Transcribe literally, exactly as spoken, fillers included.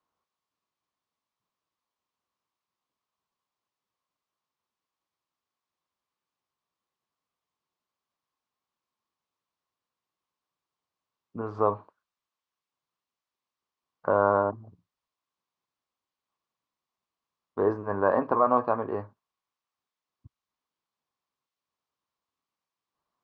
بالظبط. آه. بإذن الله. انت بقى ناوي تعمل ايه؟